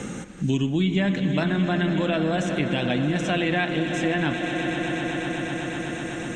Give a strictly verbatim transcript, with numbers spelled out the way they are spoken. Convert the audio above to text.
Burbuilak banan-banan gora doaz eta gainazalera heltzean apurtu.